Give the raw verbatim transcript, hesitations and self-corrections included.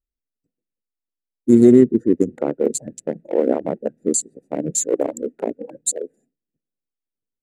Usually defeating Carter's henchman Oyama then faces a final showdown with Carter himself.